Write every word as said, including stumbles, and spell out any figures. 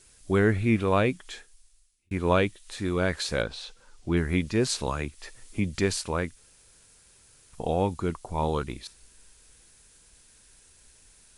Where he liked, he liked to access. Where he disliked, he disliked. All good qualities.